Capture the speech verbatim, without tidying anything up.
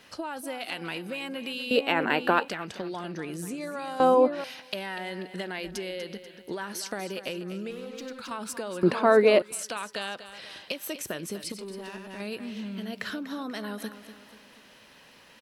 closet and my vanity, and I got down to laundry zero, and then I did last Friday a major Costco and Target stock up. It's expensive to do that, right? Mm-hmm. And I come home and I was like,